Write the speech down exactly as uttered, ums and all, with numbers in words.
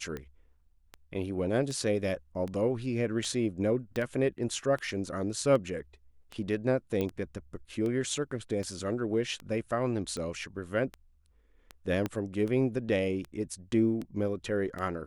tree. And he went on to say that although he had received no definite instructions on the subject, he did not think that the peculiar circumstances under which they found themselves should prevent them from giving the day its due military honor.